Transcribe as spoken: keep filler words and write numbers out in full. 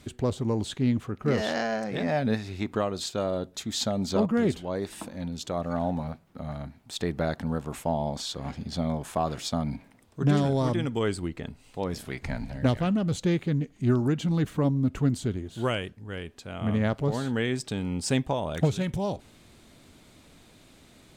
Plus a little skiing for Chris. Yeah, yeah. yeah. And he brought his uh, two sons up. Oh, great. His wife and his daughter Alma uh, stayed back in River Falls, so he's on a little father-son. We're, now, doing, we're um, doing a boys' weekend. Boys' weekend. There now, if go. I'm not mistaken, you're originally from the Twin Cities. Right, right. Uh, Minneapolis? Born and raised in Saint Paul, actually. Oh, Saint Paul.